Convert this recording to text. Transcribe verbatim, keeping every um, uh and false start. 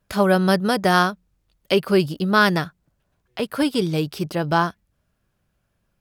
ꯊꯧꯔꯝ ꯑꯃꯗ ꯑꯩꯈꯣꯏꯒꯤ ꯏꯃꯥꯅ ꯑꯩꯈꯣꯏꯒꯤ ꯂꯩꯈꯤꯗ꯭ꯔꯕ